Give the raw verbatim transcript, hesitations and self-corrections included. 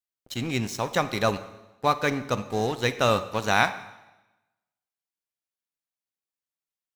chín nghìn sáu trăm tỷ đồng qua kênh cầm cố giấy tờ có giá.